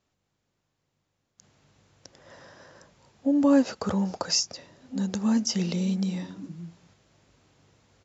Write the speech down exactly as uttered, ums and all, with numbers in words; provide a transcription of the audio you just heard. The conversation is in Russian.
убавь громкость на два деления